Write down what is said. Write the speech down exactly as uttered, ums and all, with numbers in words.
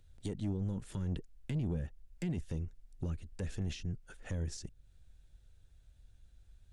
yet you will not find anywhere anything like a definition of heresy.